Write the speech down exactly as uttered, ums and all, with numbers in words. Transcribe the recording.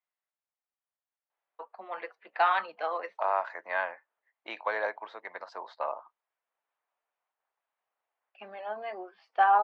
cómo lo explicaban y todo esto. Ah, genial. ¿Y cuál era el curso que menos te gustaba? Que menos me gustaba,